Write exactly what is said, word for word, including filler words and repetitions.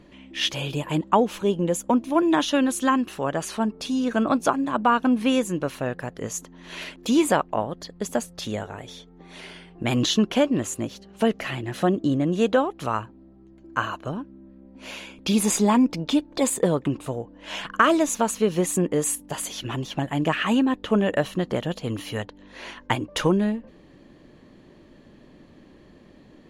Stell dir ein aufregendes und wunderschönes Land vor, das von Tieren und sonderbaren Wesen bevölkert ist. Dieser Ort ist das Tierreich. Menschen kennen es nicht, weil keiner von ihnen je dort war. Aber dieses Land gibt es irgendwo. Alles, was wir wissen, ist, dass sich manchmal ein geheimer Tunnel öffnet, der dorthin führt. Ein Tunnel